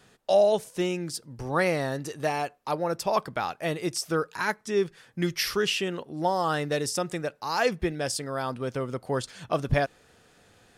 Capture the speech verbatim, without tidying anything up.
all things brand that I want to talk about. And it's their active nutrition line that is something that I've been messing around with over the course of the past